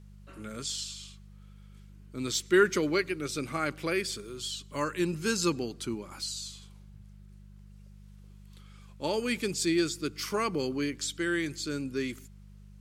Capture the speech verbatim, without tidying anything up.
darkness and the spiritual wickedness in high places are invisible to us. All we can see is the trouble we experience in the